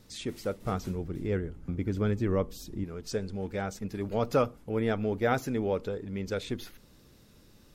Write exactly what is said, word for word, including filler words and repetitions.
ships that passing over the area. Because when it erupts, you know, it sends more gas into the water. And when you have more gas in the water, it means that ships